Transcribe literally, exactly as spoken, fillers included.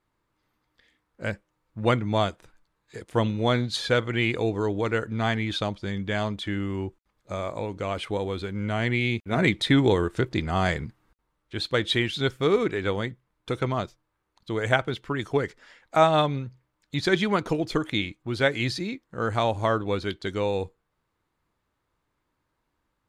Uh, one month, from one seventy over whatever, ninety something down to, uh, oh gosh, what was it? ninety, ninety-two or fifty-nine. Just by changing the food. It only took a month. So it happens pretty quick. Um, you said you went cold turkey. Was that easy, or how hard was it to go?